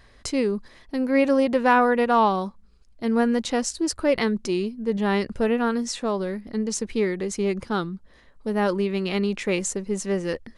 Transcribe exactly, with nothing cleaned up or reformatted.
two, and greedily devoured it all. And when the chest was quite empty, the giant put it on his shoulder and disappeared as he had come, without leaving any trace of his visit.